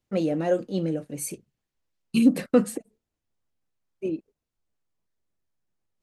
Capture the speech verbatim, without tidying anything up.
me llamaron y me lo ofrecieron. Entonces, sí,